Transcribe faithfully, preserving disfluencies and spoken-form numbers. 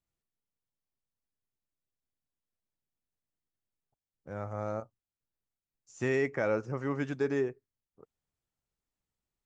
Aham. Sei, cara, eu vi um vídeo dele.